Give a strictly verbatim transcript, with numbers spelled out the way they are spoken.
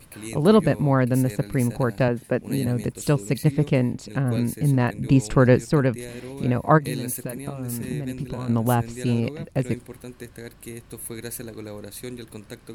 a little bit more than the Supreme Court does, but, you know, that's still significant um, in that these sort of, sort of, you know, arguments that um, many people on the left see as